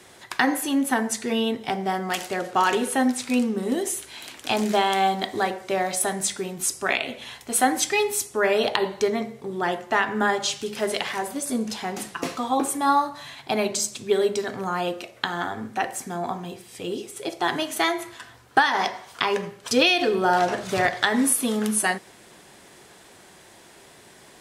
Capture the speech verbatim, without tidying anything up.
Unseen sunscreen, and then like their body sunscreen mousse, and then like their sunscreen spray. The sunscreen spray I didn't like that much because it has this intense alcohol smell, and I just really didn't like um, that smell on my face, if that makes sense. But I did love their Unseen Sun.